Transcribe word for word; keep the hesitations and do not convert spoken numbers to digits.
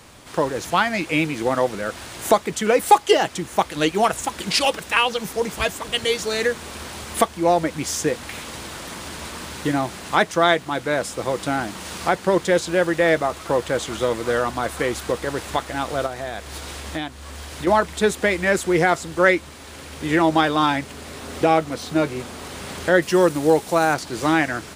protest. Finally, Amy's went over there. Fucking too late. Fuck yeah, too fucking late. You want to fucking show up a thousand forty-five fucking days later? Fuck you all, make me sick. You know, I tried my best the whole time. I protested every day about the protesters over there on my Facebook, every fucking outlet I had. And you want to participate in this? We have some great, you know my line, Dogma Snuggie. Eric Jordan, the world-class designer.